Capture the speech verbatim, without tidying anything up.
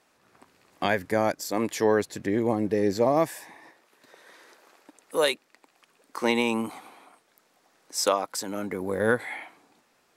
I've got some chores to do on days off, like cleaning socks and underwear.